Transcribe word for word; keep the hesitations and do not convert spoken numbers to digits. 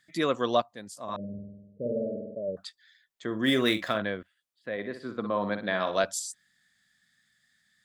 deal of reluctance on part to really kind of say, this is the moment now. Let's